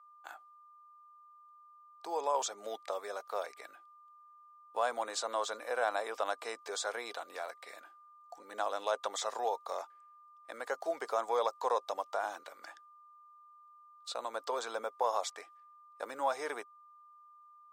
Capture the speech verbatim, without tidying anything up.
Tuo lause muuttaa vielä kaiken. Vaimoni sanoo sen eräänä iltana keittiössä riidan jälkeen, kun minä olen laittamassa ruokaa, emmekä kumpikaan voi olla korottamatta ääntämme. Sanomme toisillemme pahasti, ja minua hirvittää.